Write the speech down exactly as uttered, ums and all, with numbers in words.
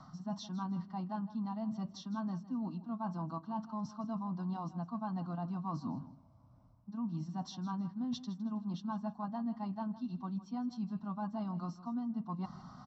z zatrzymanych kajdanki na ręce trzymane z tyłu i prowadzą go klatką schodową do nieoznakowanego radiowozu. Drugi z zatrzymanych mężczyzn również ma zakładane kajdanki i policjanci wyprowadzają go z komendy powiatu.